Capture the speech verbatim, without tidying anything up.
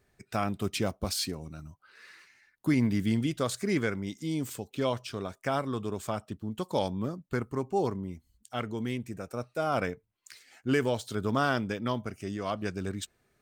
tanto ci appassionano. Quindi vi invito a scrivermi info chiocciola carlodorofatti punto com per propormi argomenti da trattare, le vostre domande, non perché io abbia delle risposte